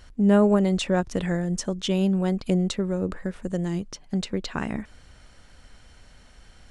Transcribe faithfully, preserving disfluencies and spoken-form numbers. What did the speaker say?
No one interrupted her until Jane went in to robe her for the night and to retire.